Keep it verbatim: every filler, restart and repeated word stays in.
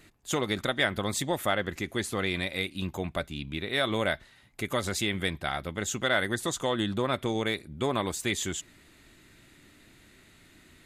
solo che il trapianto non si può fare perché questo rene è incompatibile. E allora che cosa si è inventato? Per superare questo scoglio il donatore dona lo stesso